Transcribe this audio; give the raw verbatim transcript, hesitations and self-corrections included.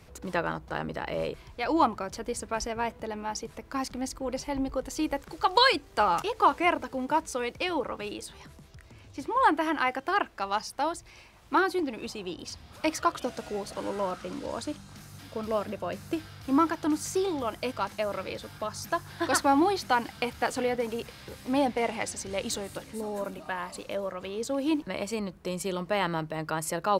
mitä kannattaa ja mitä ei. Ja U M K-chatissa pääsee väittelemään sitten kahdeskymmeneskuudes helmikuuta siitä, että kuka voittaa. Eka kerta, kun katsoin Euroviisuja. Siis mulla on tähän aika tarkka vastaus. Mä oon syntynyt yhdeksänkymmentäviisi. Eikö kaksituhattakuusi ollut Lordin vuosi, kun Lordi voitti? Niin mä oon kattonut silloin ekat Euroviisut vasta, koska mä muistan, että se oli jotenkin meidän perheessä silleen iso juttu, että Lordi pääsi Euroviisuihin. Me esiinnyttiin silloin P M M P:n kanssa siellä kaupungissa.